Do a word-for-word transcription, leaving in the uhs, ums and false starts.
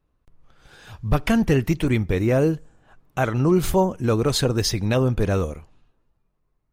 Vacante el título imperial, Arnulfo logró ser designado emperador.